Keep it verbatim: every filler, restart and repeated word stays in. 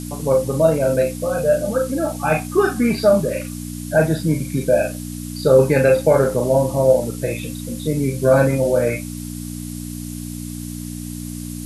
talk about the money I make by that. I'm like, you know, I could be someday. I just need to keep at it. So again, that's part of the long haul and the patience. Continue grinding away.